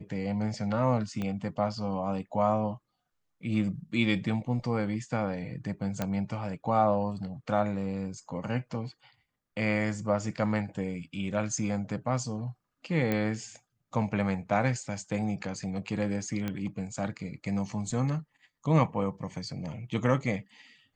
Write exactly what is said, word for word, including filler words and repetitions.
te he mencionado, el siguiente paso adecuado y, y desde un punto de vista de, de pensamientos adecuados, neutrales, correctos, es básicamente ir al siguiente paso, que es complementar estas técnicas, si no quiere decir y pensar que, que no funciona, con apoyo profesional. Yo creo que